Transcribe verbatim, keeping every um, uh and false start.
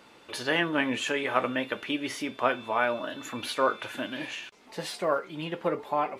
Today I'm going to show you how to make a P V C pipe violin from start to finish. To start, you need to put a pot of